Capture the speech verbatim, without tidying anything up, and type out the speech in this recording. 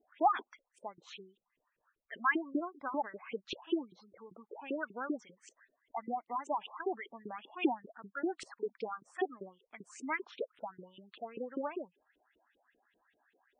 "What?" said she. "That my young daughter had changed into a bouquet of roses, and that as I held it in my hand, a bird swooped down suddenly and snatched it from me and carried it away."